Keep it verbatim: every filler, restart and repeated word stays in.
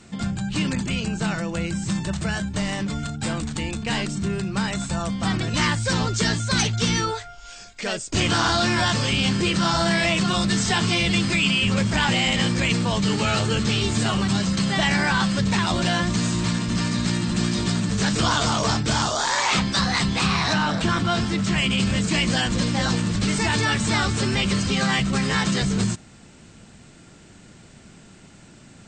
Human beings are a waste of breath, and don't think I exclude myself. I'm an asshole just like you. Cause people are ugly and people are hateful, destructive and greedy. We're proud and ungrateful. The world would be so much better off without us. So swallow a blow, we're all composted training, this trains us to fill. Distract ourselves to make us feel like we're not just